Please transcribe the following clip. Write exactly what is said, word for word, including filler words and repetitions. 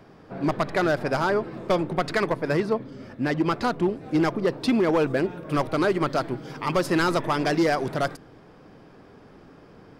mapatikano ya fedha hayo, kupatikana kwa fedha hizo, na Jumatatu inakuja timu ya World Bank, tunakutana nayo Jumatatu ambayo inaanza kuangalia utaratibu